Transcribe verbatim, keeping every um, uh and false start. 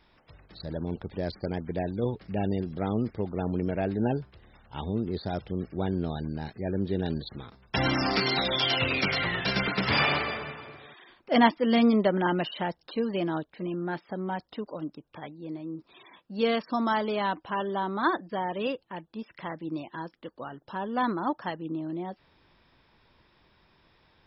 ሰለሞን ክፍሌ ያስተናግዳለሁ። ዳንኤል ብራውን ፕሮግራሙን ይመራልናል። አሁን የሰዓቱን ዋና ዋና የዓለም ዜና እንስማ። ጤና ይስጥልኝ፣ እንደምናመሻችሁ። ዜናዎቹን የማሰማችሁ ቆንጂት ታዬ ነኝ። የሶማሊያ ፓርላማ ዛሬ አዲስ ካቢኔ አጽድቋል። ፓርላማው ካቢኔውን